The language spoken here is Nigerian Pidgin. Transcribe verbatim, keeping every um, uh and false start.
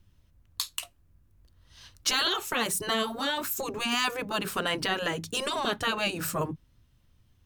Jollof rice na one food wey everybody for Naija like, e no matter where you from.